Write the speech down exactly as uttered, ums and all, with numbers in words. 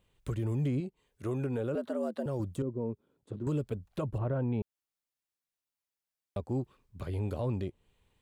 ఇప్పటి నుండి రెండు నెలల తర్వాత నా ఉద్యోగం, చదువుల పెద్ద భారాన్ని నాకు భయంగా ఉంది.